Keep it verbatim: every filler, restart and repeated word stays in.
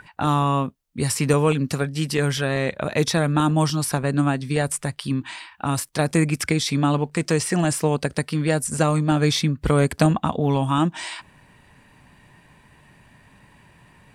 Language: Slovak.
uh, ja si dovolím tvrdiť, že há er má možnosť sa venovať viac takým strategickejším, alebo keď to je silné slovo, tak takým viac zaujímavejším projektom a úlohám.